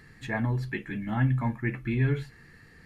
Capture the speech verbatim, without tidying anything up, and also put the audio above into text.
Channels between nine concrete piers